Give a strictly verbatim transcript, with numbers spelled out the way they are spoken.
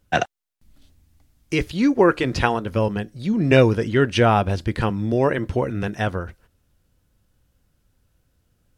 If you work in talent development, you know that your job has become more important than ever.